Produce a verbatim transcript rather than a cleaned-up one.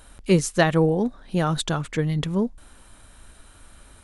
"Is that all?" he asked after an interval.